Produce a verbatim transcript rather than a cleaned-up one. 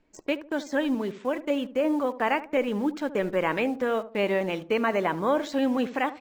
aspecto soy muy fuerte y tengo carácter y mucho temperamento, pero en el tema del amor soy muy frágil.